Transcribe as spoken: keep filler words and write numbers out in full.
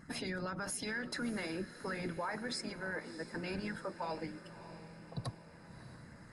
Nephew Labassiere Tuinei played wide receiver in the Canadian Football League.